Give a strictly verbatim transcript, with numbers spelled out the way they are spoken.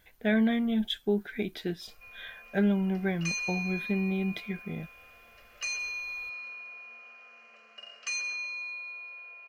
There are no notable craters along the rim or within the interior.